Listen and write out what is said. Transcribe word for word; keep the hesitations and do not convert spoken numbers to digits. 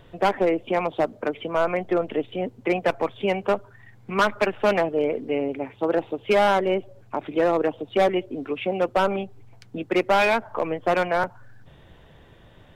porcentaje, decíamos aproximadamente un treinta por ciento más personas de, de las obras sociales, afiliadas a obras sociales, incluyendo PAMI y prepagas, comenzaron a